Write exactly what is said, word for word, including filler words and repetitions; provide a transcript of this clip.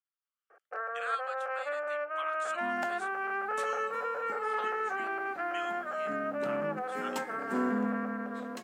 And how much made at the box office? two hundred million dollars.